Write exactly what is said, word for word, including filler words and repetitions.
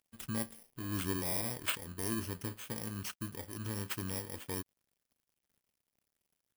Knap Roeselare ist ein belgischer Boxer und spielt auch international erfolgreich.